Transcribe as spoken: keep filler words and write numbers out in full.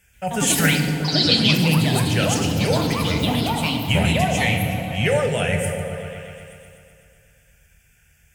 Off the street, but you need to adjust your behavior. You need to change your life